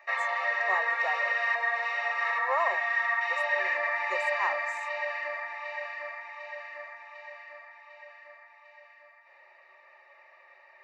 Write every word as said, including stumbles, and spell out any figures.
replied the devil. Rome is the name of this house.